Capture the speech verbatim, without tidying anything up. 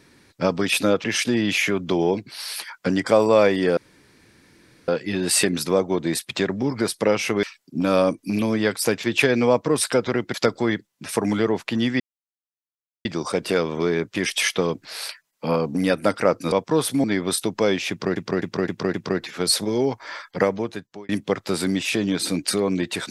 обычно пришли еще до. Николай, семьдесят два года, из Петербурга, спрашивает. Ну, я, кстати, отвечаю на вопросы, которые в такой формулировке не видел, хотя вы пишете, что неоднократно вопрос, и выступающий против, против, против, против, против СВО работать по импортозамещению санкционной технологии.